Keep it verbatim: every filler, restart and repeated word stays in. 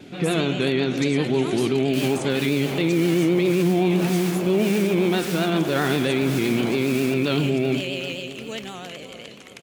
كاد يزيغ قلوب فريق منهم ثم تاب عليهم إنه